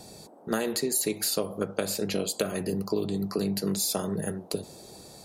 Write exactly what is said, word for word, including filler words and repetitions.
Ninety-six of the passengers died, including Clinton's son and